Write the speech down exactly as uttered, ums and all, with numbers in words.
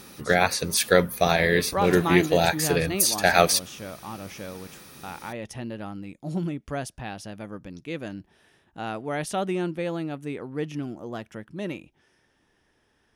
grass and scrub fires, motor vehicle accidents, to house auto show, auto show which uh, I attended on the only press pass I've ever been given, uh, where I saw the unveiling of the original electric Mini.